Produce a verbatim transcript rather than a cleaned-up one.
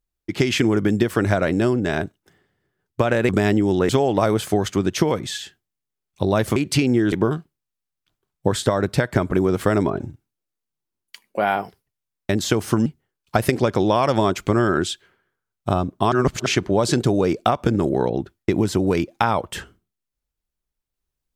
Education would have been different had I known that. But at Emmanuel years old, I was forced with a choice. A life of eighteen years labor or start a tech company with a friend of mine. Wow. And so for me, I think like a lot of entrepreneurs, um, entrepreneurship wasn't a way up in the world. It was a way out.